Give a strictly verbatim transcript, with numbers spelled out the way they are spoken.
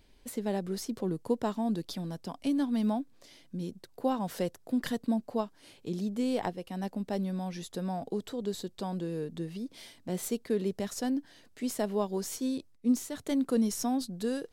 C'est valable aussi pour le coparent de qui on attend énormément, mais quoi en fait, concrètement quoi ? Et l'idée avec un accompagnement justement autour de ce temps de, de vie, bah, c'est que les personnes puissent avoir aussi une certaine connaissance de